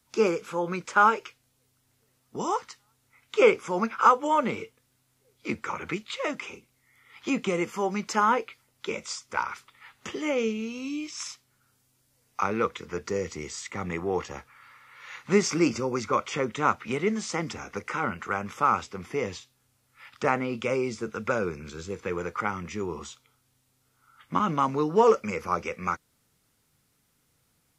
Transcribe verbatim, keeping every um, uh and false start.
Get it for me, Tyke. What? Get it for me. I want it. You've got to be joking. You get it for me, Tyke. Get stuffed. Please. I looked at the dirty, scummy water. This leat always got choked up, yet in the centre the current ran fast and fierce. Danny gazed at the bones as if they were the crown jewels. My mum will wallop me if I get mucked.